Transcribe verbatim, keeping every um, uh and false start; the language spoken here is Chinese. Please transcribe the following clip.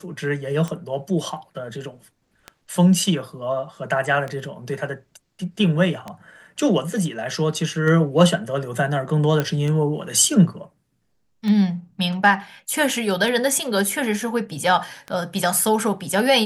组织也有很多不好的这种风气和和大家的这种对它的定定位哈。就我自己来说，其实我选择留在那儿，更多的是因为我的性格。嗯，明白。确实，有的人的性格确实是会比较呃比较 social，比较愿意